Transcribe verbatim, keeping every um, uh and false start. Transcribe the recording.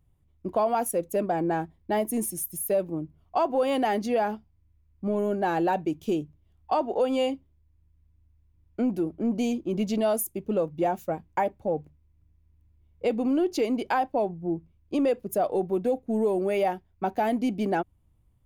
nke ọnwa Septemba na nineteen sixty-seven. Ọ bụ onye Naịjirịa mụrụ n'ala Bekee. Ọ bụ onye ndu ndị Indigenous People of Biafra I P O B. Ebumnuche ndị I P O B bụ imepụta obodo kwụrụ onwe ya maka ndị bi na